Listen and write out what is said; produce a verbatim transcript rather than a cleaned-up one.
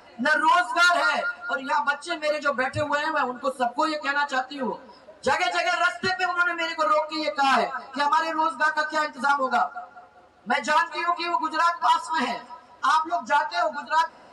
न रोजगार है। और यहाँ बच्चे मेरे जो बैठे हुए हैं, मैं उनको सबको ये कहना चाहती हूँ, जगह जगह रास्ते पे उन्होंने मेरे को रोक के ये कहा है कि हमारे रोजगार का क्या इंतजाम होगा। मैं जानती हूँ कि वो गुजरात पास में है, आप लोग जाते हो गुजरात